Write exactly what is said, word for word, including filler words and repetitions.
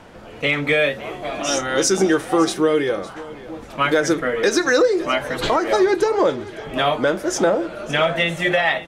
Damn good. Whatever. This isn't your first rodeo. It's my you guys first have, rodeo. Is it really? It's my first rodeo. Oh, I thought you had done one. No. Memphis, no? No, didn't do that.